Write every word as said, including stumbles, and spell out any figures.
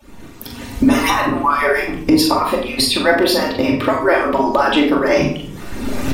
Manhattan wiring is often used to represent a programmable logic array.